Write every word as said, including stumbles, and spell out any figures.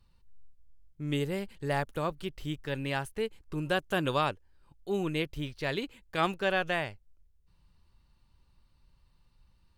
मेरे लैपटाप गी ठीक करने आस्तै तुं'दा धन्नवाद। हून एह् ठीक चाल्ली कम्म करा दा ऐ।